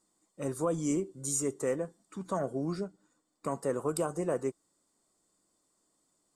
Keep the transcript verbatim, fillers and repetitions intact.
Elle voyait, disait-elle, tout en rouge, quand elle regardait la décoration.